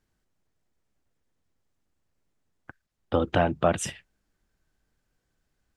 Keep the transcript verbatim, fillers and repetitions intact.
Total, parce.